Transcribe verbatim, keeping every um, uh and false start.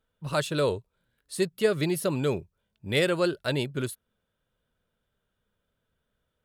భాషలో శిత్య వినిసంను నేరవల్ అని పిలుస్తారు.